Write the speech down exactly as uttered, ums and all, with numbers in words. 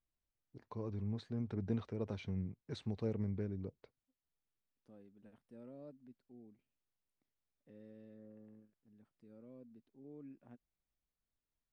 القائد المسلم، انت بتديني اختيارات عشان اسمه طاير من بالي دلوقتي. طيب الاختيارات بتقول آه الاختيارات بتقول